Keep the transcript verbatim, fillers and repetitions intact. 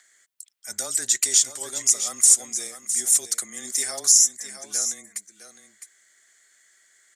Adult education programs are run from the Beaufort Community House and the Learning